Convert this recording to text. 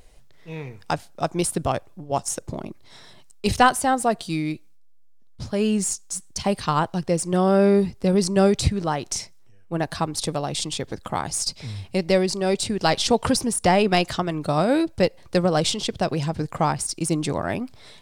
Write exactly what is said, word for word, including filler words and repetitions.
Mm. I've I've missed the boat. What's the point? If that sounds like you, please take heart. Like there's no, there is no too late when it comes to relationship with Christ. Mm. If there is no too late. Sure, Christmas Day may come and go, but the relationship that we have with Christ is enduring.